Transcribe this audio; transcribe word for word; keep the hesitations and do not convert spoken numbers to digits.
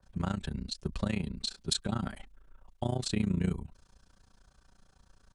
The mountains, the plains, the sky, all seemed new.